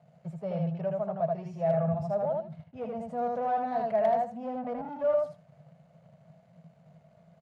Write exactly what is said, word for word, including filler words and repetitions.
este micrófono Patricia Romo Sagún, y en este otro Ana Alcaraz, bienvenidos.